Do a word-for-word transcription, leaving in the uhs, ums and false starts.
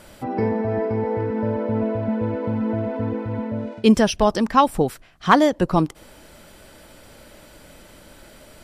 Intersport im Kaufhof. Halle bekommt